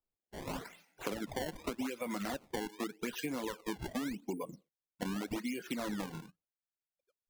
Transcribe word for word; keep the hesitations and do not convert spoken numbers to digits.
Frankov havia demanat que el portessin a la fornícula, on moriria finalment.